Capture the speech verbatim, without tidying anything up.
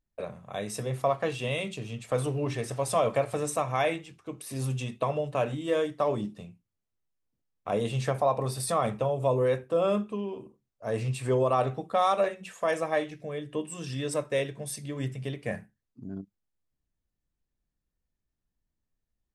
Aí você vem falar com a gente, a gente faz o rush. Aí você fala assim, ó, eu quero fazer essa raid porque eu preciso de tal montaria e tal item. Aí a gente vai falar pra você assim, ó, então o valor é tanto. Aí a gente vê o horário com o cara, a gente faz a raid com ele todos os dias até ele conseguir o item que ele quer.